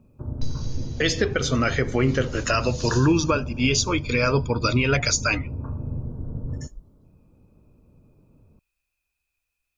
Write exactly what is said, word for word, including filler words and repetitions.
Este personaje fue interpretado por Luz Valdivieso y creado por Daniela Castaño.